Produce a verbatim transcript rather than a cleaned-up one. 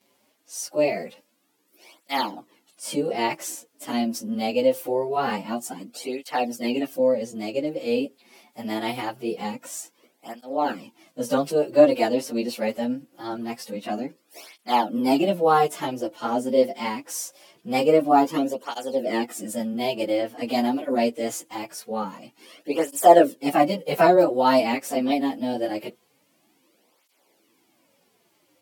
squared. Now, two x times negative four y outside. two times negative four is negative eight, and then I have the x and the y. Those don't do it, go together, so we just write them um, next to each other. Now, negative y times a positive x. Negative y times a positive x is a negative. Again, I'm going to write this xy. Because instead of, if I did, if I wrote yx, I might not know that I could